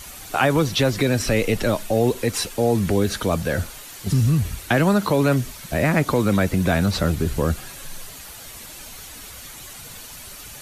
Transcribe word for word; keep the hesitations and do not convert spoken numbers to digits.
I was just gonna say it. Uh, all it's old boys club there. Mm-hmm. I don't want to call them. Yeah, I called them. I think dinosaurs before.